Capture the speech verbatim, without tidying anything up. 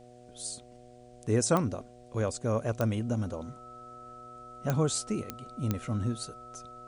Det är söndag och jag ska äta middag med dem. Jag hör steg inifrån huset.